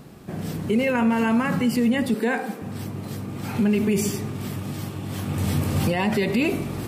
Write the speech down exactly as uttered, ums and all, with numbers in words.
Ini lama-lama tisunya juga menipis. Ya, jadi